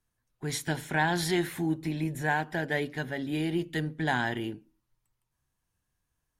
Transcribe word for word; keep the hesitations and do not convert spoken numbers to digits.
Questa frase fu utilizzata dai Cavalieri Templari.